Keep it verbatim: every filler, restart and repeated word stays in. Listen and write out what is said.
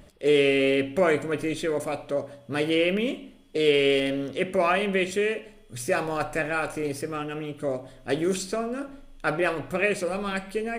E poi, come ti dicevo, ho fatto Miami e, e poi invece siamo atterrati insieme a un amico a Houston, abbiamo preso la macchina